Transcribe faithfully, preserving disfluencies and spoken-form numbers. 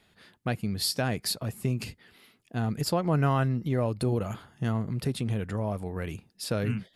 making mistakes, I think um, it's like my nine-year-old daughter. You know, I'm teaching her to drive already. So mm.